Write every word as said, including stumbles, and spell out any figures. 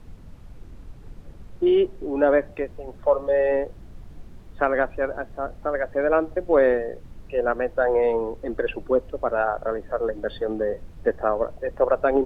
Y una vez que ese informe salga hacia, salga hacia adelante, pues que la metan en, en presupuesto para realizar la inversión de, de esta obra, de esta obra tan